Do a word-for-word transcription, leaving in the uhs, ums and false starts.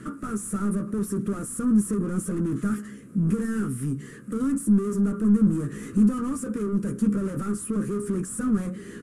passava por situação de segurança alimentar grave, antes mesmo da pandemia. Então, a nossa pergunta aqui, para levar a sua reflexão, é: